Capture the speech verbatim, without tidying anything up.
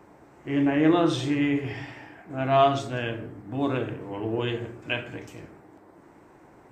i nailazi na razne bure, oluje, prepreke.